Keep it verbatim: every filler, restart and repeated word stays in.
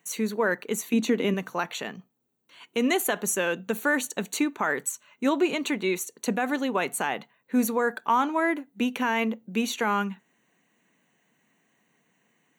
whose work is featured in the collection. In this episode, the first of two parts, you'll be introduced to Beverly Whiteside, whose work Onward, Be Kind, Be Strong,